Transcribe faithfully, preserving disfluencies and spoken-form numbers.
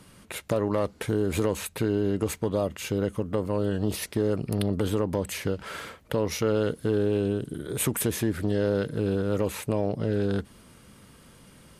paru lat wzrost gospodarczy, rekordowo niskie bezrobocie, to, że sukcesywnie rosną